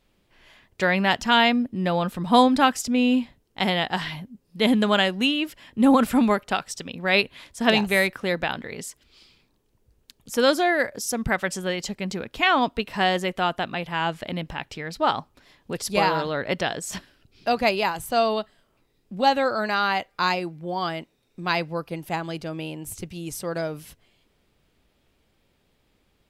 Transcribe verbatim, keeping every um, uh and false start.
During that time, no one from home talks to me. And uh, then when I leave, no one from work talks to me, right? So having yes. very clear boundaries. So those are some preferences that they took into account because they thought that might have an impact here as well, which, spoiler yeah. alert, it does. Okay, yeah. So whether or not I want my work and family domains to be sort of